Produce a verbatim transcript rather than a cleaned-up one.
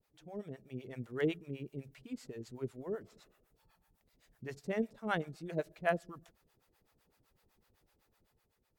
torment me and break me in pieces with words. The ten times you have cast rep-